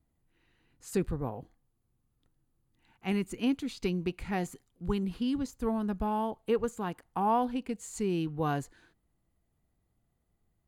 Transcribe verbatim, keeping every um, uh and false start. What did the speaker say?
Super Bowl. And it's interesting because when he was throwing the ball, it was like all he could see was